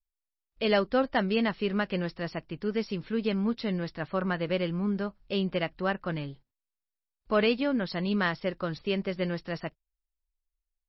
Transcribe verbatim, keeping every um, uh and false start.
El autor también afirma que nuestras actitudes influyen mucho en nuestra forma de ver el mundo e interactuar con él. Por ello nos anima a ser conscientes de nuestras actitudes